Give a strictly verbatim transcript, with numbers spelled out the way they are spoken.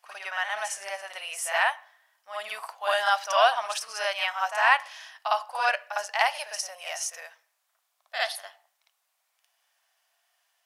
hogy ő már nem lesz az életed része, mondjuk holnaptól, ha most húzol egy ilyen határt, akkor az elképesztően ijesztő. Persze.